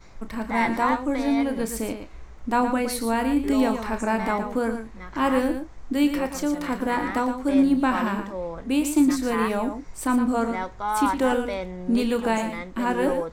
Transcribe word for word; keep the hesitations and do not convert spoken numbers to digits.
थाग्रा दाउफोरजों लोगोसे दावबायस'आरि दैयाव थाग्रा दाउफोर आरो दै खाथियाव थाग्रा दाउफोरनि बाहा बे सेंक्सुवेरियाव सांभर, चीतल, नीलगाय आरो